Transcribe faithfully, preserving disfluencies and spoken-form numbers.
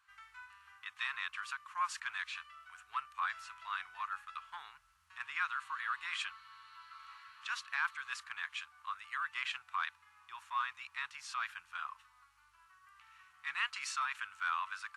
It then enters a cross-connection, with one pipe supplying water for the home and the other for irrigation. Just after this connection, on the irrigation pipe, you'll find the anti-siphon valve. An anti-siphon valve is a